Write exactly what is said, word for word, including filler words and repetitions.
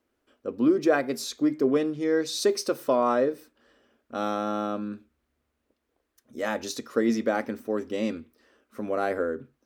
The Blue Jackets squeaked a win here, six to five. Um, yeah, just a crazy back and forth game from what I heard.